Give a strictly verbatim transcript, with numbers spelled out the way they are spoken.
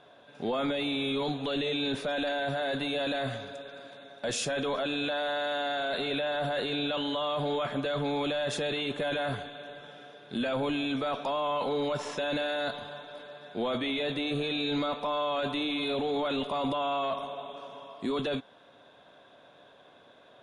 ومن يضلل فلا هادي له. أشهد أن لا إله إلا الله وحده لا شريك له، له البقاء والثناء، وبيده المقادير والقضاء، يدبر